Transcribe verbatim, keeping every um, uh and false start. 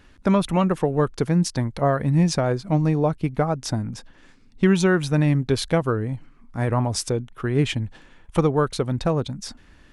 The most wonderful works of instinct are, in his eyes, only lucky godsends. He reserves the name discovery, I had almost said creation, for the works of intelligence.